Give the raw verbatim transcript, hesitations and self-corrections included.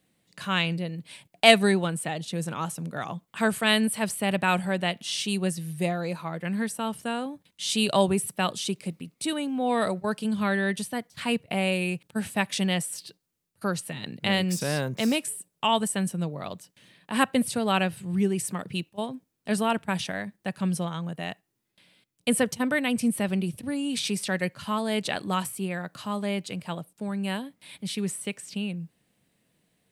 kind, and everyone said she was an awesome girl. Her friends have said about her that she was very hard on herself, though. She always felt she could be doing more or working harder, just that type A perfectionist person. Makes and sense. It makes all the sense in the world. It happens to a lot of really smart people. There's a lot of pressure that comes along with it. In September nineteen seventy-three, she started college at La Sierra College in California, and she was sixteen.